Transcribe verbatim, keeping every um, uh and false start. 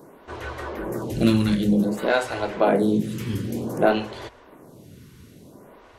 Anak-anak Indonesia sangat baik dan